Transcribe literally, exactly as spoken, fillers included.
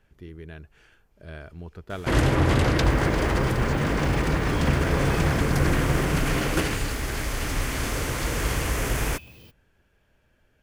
tiivinen, mutta tällä